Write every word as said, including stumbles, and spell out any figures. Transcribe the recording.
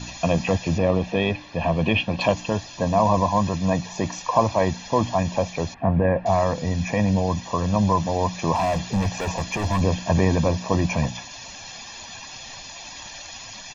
and I've directed the R S A. They have additional testers. They now have one hundred ninety-six qualified full-time testers, and they are in training mode for a number more to have in excess of two hundred available fully trained.